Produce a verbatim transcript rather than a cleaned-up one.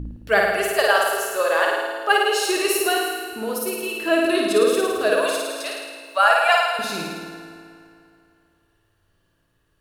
Practice classes दौरान पन्नस शुरिस मज موسیقی خٲطرٕ جوشو خروش وٕچھِتھ واریاہ خوشی۔